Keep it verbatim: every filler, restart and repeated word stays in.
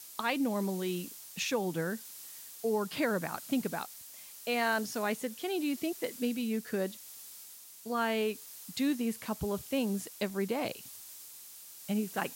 I normally shoulder or care about, think about. And so I said, Kenny, do you think that maybe you could like do these couple of things every day? And he's like,